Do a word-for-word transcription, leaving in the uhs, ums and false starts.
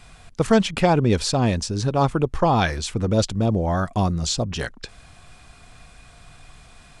The French Academy of Sciences had offered a prize for the best memoir on the subject.